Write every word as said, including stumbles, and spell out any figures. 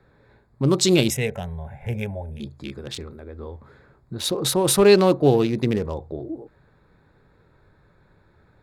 後には異性間のヘゲモニーっていう言い方してるんだけど、そ、そ、それのこう言ってみればこう